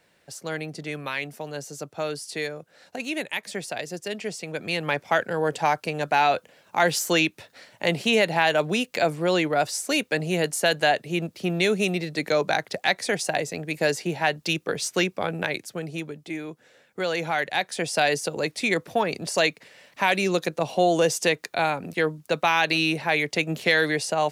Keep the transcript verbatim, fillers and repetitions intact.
Just learning to do mindfulness as opposed to like even exercise. It's interesting, but me and my partner were talking about our sleep, and he had had a week of really rough sleep, and he had said that he he knew he needed to go back to exercising because he had deeper sleep on nights when he would do really hard exercise. So like to your point, it's like, how do you look at the holistic, um, your the body, how you're taking care of yourself,